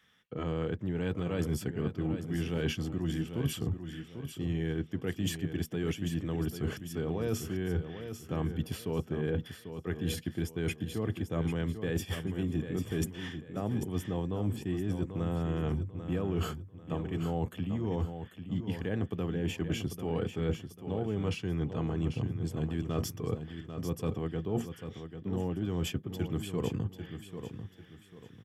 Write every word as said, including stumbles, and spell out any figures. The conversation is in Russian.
Это невероятная разница, когда ты уезжаешь из Грузии в Турцию, и ты практически перестаешь видеть на улицах ЦЛСы, там пятисотые, практически перестаешь пятерки, там эм пять видеть. Ну, то есть там в основном все ездят на белых, там Рено, Клио, и их реально подавляющее большинство. Это новые машины, там они, там, не знаю, девятнадцатого-двадцатого годов, но людям вообще абсолютно все равно.